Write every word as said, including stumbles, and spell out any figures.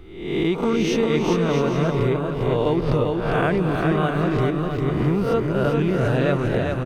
एकोणीसशे एकोणनव्वद मध्ये बौद्ध आणि मुसलमानांमध्ये हिंसक दंगली झाल्या होत्या.